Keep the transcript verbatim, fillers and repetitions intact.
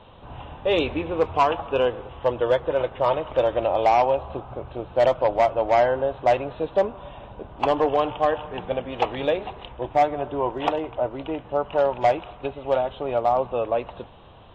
Hey, these are the parts that are from Directed Electronics that are going to allow us to, to set up a, the wireless lighting system. Number one part is going to be the relays. We're probably going to do a relay, a relay per pair of lights. This is what actually allows the lights to